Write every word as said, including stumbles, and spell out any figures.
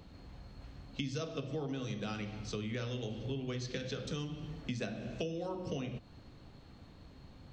He's up to four million, Donnie. So you got a little little ways to catch up to him. He's at four point